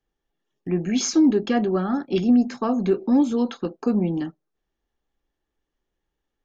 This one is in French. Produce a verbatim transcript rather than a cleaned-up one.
Le buisson de Cadouin est limitrophe de onze autres communes.